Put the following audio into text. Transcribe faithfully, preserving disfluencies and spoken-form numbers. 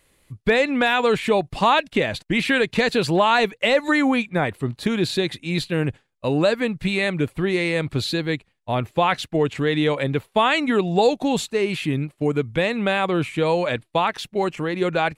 Ben Maller Show podcast. Be sure to catch us live every weeknight from two to six Eastern, eleven p.m. to three a.m. Pacific on Fox Sports Radio. And to find your local station for the Ben Maller Show at fox sports radio dot